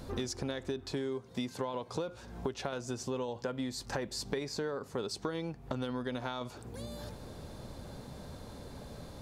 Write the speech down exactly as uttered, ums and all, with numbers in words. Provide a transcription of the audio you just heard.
is connected to the throttle clip, which has this little W type spacer for the spring. And then we're gonna have